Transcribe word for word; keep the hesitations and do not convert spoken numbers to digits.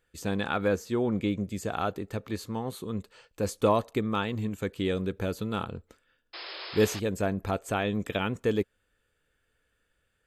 seine Aversion gegen diese Art Etablissements und das dort gemeinhin verkehrende Personal. Wer sich an seinen paar Zeilen Grandele